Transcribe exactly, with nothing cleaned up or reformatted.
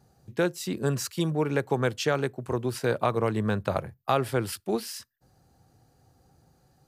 în schimburile comerciale cu produse agroalimentare. Altfel spus,